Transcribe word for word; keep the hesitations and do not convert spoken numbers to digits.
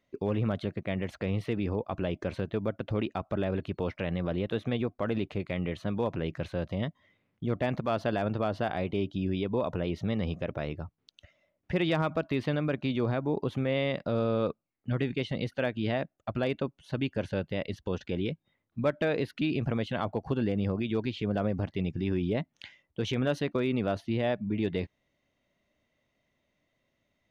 All Himachal के candidates कहीं से भी हो अप्लाई कर सकते हो, बट थोड़ी अपर लेवल की पोस्ट रहने वाली है। तो इसमें जो पढ़े लिखे कैंडिडेट्स हैं वो अप्लाई कर सकते हैं। जो टेंथ पास है, इलेवंथ पास है, आई टी आई की हुई है वो अप्लाई इसमें नहीं कर पाएगा। फिर यहाँ पर तीसरे नंबर की जो है वो उसमें नोटिफिकेशन इस तरह की है, अप्लाई तो सभी कर सकते हैं इस पोस्ट के लिए, बट इसकी इंफॉर्मेशन आपको खुद लेनी होगी, जो कि शिमला में भर्ती निकली हुई है। तो शिमला से कोई निवासी है वीडियो देख